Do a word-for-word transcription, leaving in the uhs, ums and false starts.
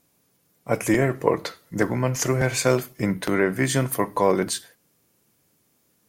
At the airport, the woman threw herself into revision for college.